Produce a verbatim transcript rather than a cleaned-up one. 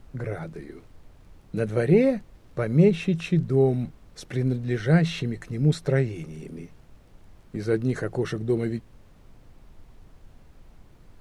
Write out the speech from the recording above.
градою. На дворе помещичий дом с принадлежащими к нему строениями. Из одних окошек дома ведь